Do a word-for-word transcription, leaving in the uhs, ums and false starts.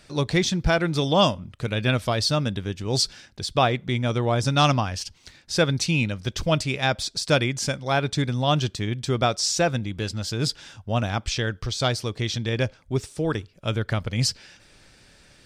Location patterns alone could identify some individuals, despite being otherwise anonymized. seventeen of the twenty apps studied sent latitude and longitude to about seventy businesses. One app shared precise location data with forty other companies.